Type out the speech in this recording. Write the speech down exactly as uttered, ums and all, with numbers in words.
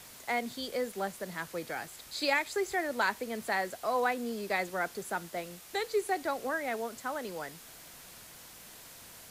and he is less than halfway dressed. She actually started laughing and says, "Oh, I knew you guys were up to something." Then she said, "Don't worry, I won't tell anyone."